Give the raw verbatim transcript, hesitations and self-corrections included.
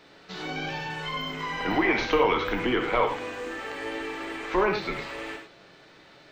And we installers can be of help. For instance,